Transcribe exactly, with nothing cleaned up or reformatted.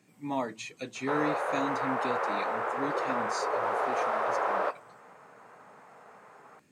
March, a jury found him guilty on three counts of official misconduct.